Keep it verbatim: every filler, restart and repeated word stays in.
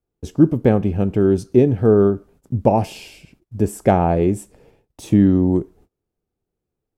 this group of bounty hunters in her Bosch disguise to